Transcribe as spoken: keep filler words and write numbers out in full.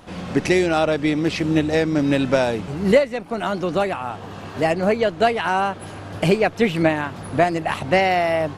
بتلاقيهم قريبين مش من الام من الباي. لازم يكون عنده ضيعه، لانه هي الضيعه هي بتجمع بين الاحباب